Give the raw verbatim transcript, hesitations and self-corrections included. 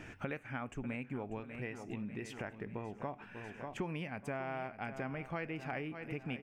เขาเรียก how to make your workplace indestructible ก็ช่วงนี้อาจจะอาจจะไม่ค่อยได้ใช้เทคนิค